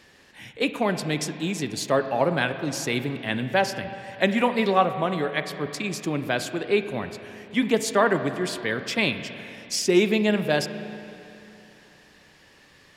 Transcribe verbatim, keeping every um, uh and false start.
Acorns makes it easy to start automatically saving and investing, and you don't need a lot of money or expertise to invest with Acorns. You can get started with your spare change. Saving and investing